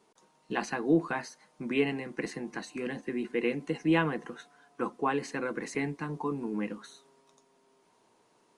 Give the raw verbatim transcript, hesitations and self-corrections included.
Las agujas vienen en presentaciones de diferentes diámetros, los cuales se representan con números.